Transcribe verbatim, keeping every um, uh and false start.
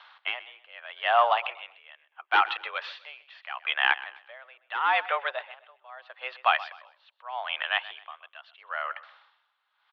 Andy gave a yell like an Indian, about to do a stage scalping act, and fairly dived over the handlebars of his bicycle, sprawling in a heap on the dusty road.